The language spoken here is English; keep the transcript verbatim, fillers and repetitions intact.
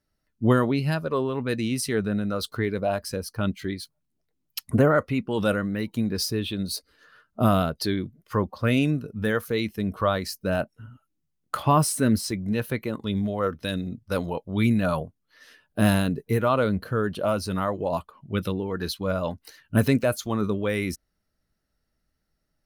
where we have it a little bit easier than in those creative access countries. There are people that are making decisions uh, to proclaim their faith in Christ that costs them significantly more than than what we know. And it ought to encourage us in our walk with the Lord as well. And I think that's one of the ways